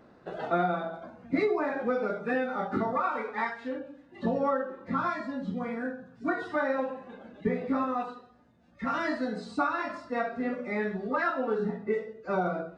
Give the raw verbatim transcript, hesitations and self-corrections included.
Uh, he went with a, then a karate action toward Kaizen's wiener, which failed because Kaizen sidestepped him and leveled his, uh,